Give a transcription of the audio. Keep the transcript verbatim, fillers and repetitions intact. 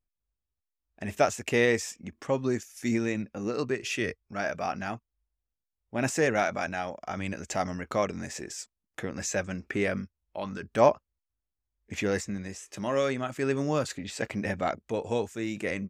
And if that's the case, you're probably feeling a little bit shit right about now. When I say right about now, I mean at the time I'm recording this, it's currently seven p m on the dot. If you're listening to this tomorrow, you might feel even worse because your second day back, but hopefully you're getting